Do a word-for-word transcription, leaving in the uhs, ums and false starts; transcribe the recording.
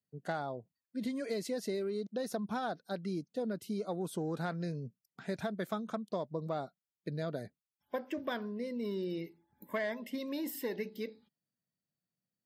กล่าววิทยุเอเชียเสรีได้สัมภาษณ์อดีตเจ้าหน้าที่อาวุโสท่านหนึ่งให้ท่านไปฟังคำตอบเบิ่งว่าเป็นแนวใดปัจจุบันนี้นี่แขวงที่มีเศรษฐกิจ